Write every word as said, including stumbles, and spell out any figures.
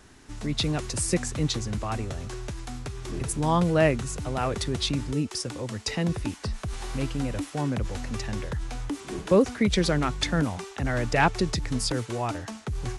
reaching up to six inches in body length. Its long legs allow it to achieve leaps of over ten feet, making it a formidable contender. Both creatures are nocturnal and are adapted to conserve water, with